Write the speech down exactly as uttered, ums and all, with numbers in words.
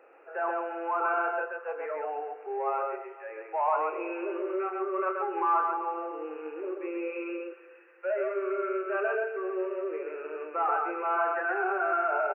ولا تتبعوا خطوات الشيطان إنه لكم عدو مبين فإن زللتم من بعد ما جاء